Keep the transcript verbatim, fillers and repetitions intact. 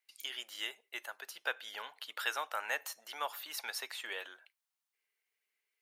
Iridier est un petit papillon qui présente un net dimorphisme sexuel.